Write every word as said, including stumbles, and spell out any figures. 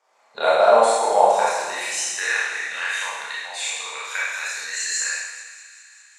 La balance courante reste déficitaire et une réforme des pensions de retraite reste nécessaire.